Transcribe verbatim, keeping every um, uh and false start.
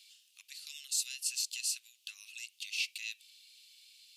abychom na své cestě sebou táhli těžké